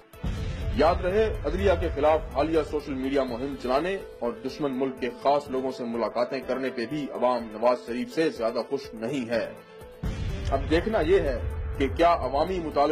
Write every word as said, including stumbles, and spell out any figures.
याद रहे, अदलिया के खिलाफ हालिया सोशल मीडिया मुहिम चलाने और दुश्मन मुल्क के खास लोगों से मुलाकातें करने पे भी अवाम नवाज शरीफ से ज्यादा खुश नहीं है। अब देखना यह है कि क्या अवामी मुतालिबा